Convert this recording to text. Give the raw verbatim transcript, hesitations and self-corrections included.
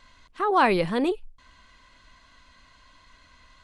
How are you, honey?